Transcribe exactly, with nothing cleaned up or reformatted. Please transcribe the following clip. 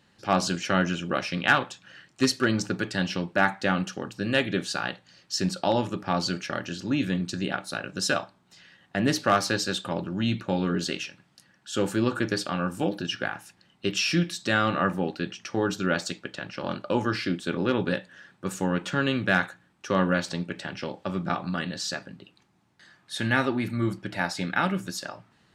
positive charges rushing out, this brings the potential back down towards the negative side, since all of the positive charges leaving to the outside of the cell. And this process is called repolarization. So if we look at this on our voltage graph, it shoots down our voltage towards the resting potential and overshoots it a little bit before returning back to our resting potential of about minus seventy. So now that we've moved potassium out of the cell,